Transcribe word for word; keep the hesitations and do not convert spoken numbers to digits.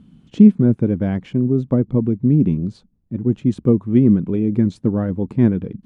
The chief method of action was by public meetings, at which he spoke vehemently against the rival candidate.